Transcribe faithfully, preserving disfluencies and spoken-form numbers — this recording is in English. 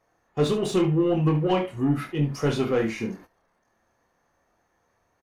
has also warned the white roof in preservation.